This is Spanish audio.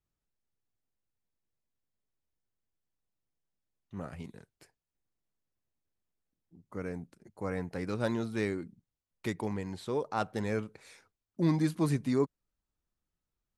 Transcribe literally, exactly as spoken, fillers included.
Imagínate. cuarenta cuarenta y dos años de que comenzó a tener un dispositivo.